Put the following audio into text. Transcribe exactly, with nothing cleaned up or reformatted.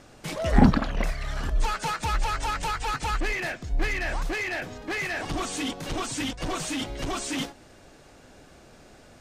Penis! Penis! Penis! Penis! Pussy! Pussy! Pussy! Pussy!